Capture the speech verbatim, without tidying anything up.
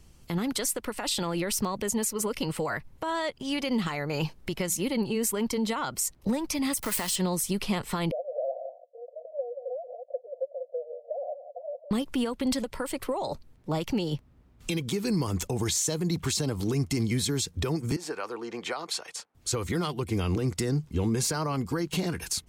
And I'm just the professional your small business was looking for. But you didn't hire me because you didn't use LinkedIn Jobs. LinkedIn has professionals you can't find might be open to the perfect role, like me. In a given month, over seventy percent of LinkedIn users don't visit other leading job sites. So if you're not looking on LinkedIn, you'll miss out on great candidates